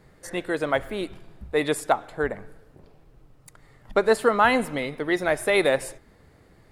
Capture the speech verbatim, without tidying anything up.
sneakers in my feet, they just stopped hurting. But this reminds me, the reason I say this,